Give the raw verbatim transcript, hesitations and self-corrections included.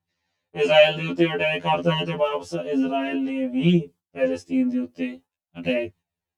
Israel दे उत्ते attack करता है ते वापस इजराइल ने भी पैलेस्तीन दे उत्ते अटैक